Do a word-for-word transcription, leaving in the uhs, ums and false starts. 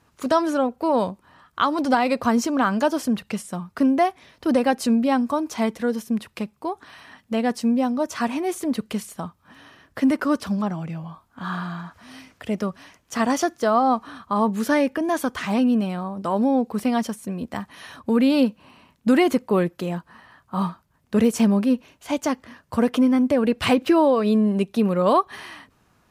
부담스럽고 아무도 나에게 관심을 안 가졌으면 좋겠어. 근데 또 내가 준비한 건 잘 들어줬으면 좋겠고 내가 준비한 거 잘 해냈으면 좋겠어. 근데 그거 정말 어려워. 아, 그래도 잘하셨죠? 어, 무사히 끝나서 다행이네요. 너무 고생하셨습니다. 우리 노래 듣고 올게요. 어, 노래 제목이 살짝 그렇기는 한데 우리 발표인 느낌으로